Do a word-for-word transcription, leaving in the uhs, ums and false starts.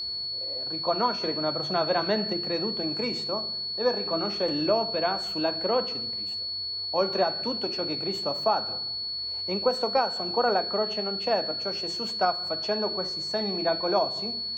eh, riconoscere che una persona ha veramente creduto in Cristo deve riconoscere l'opera sulla croce di Cristo, oltre a tutto ciò che Cristo ha fatto. E in questo caso ancora la croce non c'è, perciò Gesù sta facendo questi segni miracolosi